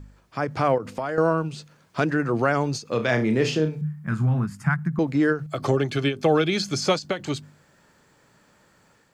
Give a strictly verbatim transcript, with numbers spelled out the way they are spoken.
high-powered firearms, hundreds of rounds of ammunition, as well as tactical gear. According to the authorities, the suspect was